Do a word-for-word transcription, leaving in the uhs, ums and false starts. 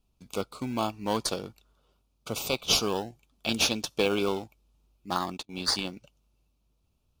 the Kumamoto Prefectural Ancient Burial Mound Museum.